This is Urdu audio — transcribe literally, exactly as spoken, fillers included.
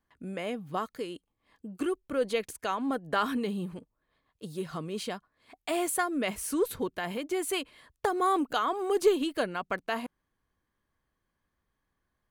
میں واقعی گروپ پروجیکٹس کا مداح نہیں ہوں۔ یہ ہمیشہ ایسا محسوس ہوتا ہے جیسے تمام کام مجھے ہی کرنا پڑتا ہے۔